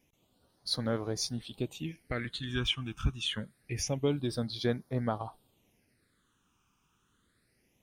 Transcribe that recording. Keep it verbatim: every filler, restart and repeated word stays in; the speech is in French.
Son œuvre est significative par l'utilisation des traditions et symboles des indigènes Aymara.